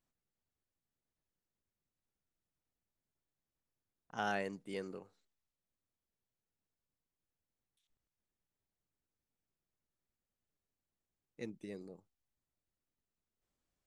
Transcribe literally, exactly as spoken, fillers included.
Ah, entiendo. Entiendo.